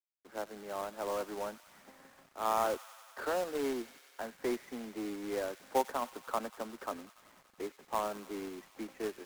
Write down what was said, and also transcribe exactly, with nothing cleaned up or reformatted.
for having me on. Hello, everyone. Uh, currently, I'm facing the uh, four counts of conduct unbecoming based upon the speeches or